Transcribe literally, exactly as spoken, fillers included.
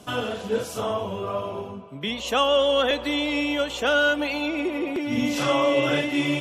بی شاهدی و شمعی